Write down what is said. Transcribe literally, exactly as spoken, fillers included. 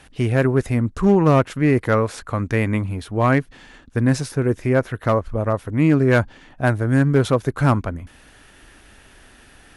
He had with him two large vehicles containing his wife, the necessary theatrical paraphernalia, and the members of the company.